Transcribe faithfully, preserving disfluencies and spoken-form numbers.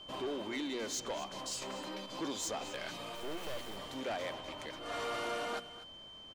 do William Scott. Cruzada, uma aventura épica.